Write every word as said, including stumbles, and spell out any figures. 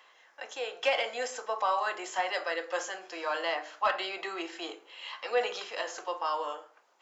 Okay, get a new superpower decided by the person to your left. What do you do with it? I'm going to give you a superpower.